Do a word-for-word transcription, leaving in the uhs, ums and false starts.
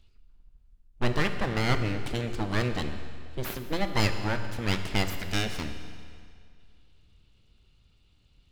When Doctor Madden came to London, he submitted that work to my castigation.